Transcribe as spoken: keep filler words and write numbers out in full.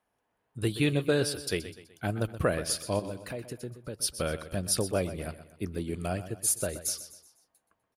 The university and the press are located in Pittsburgh, Pennsylvania, in the United States.